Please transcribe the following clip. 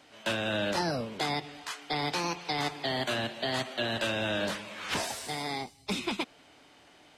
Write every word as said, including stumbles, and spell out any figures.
Oh. Uh, uh, uh, uh, uh, uh, uh.